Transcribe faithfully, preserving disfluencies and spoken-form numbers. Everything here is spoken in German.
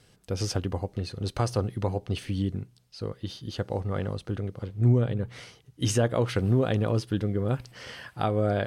Das ist halt überhaupt nicht so. Und es passt auch überhaupt nicht für jeden. So, ich, ich habe auch nur eine Ausbildung gemacht. Nur eine, ich sage auch schon, nur eine Ausbildung gemacht. Aber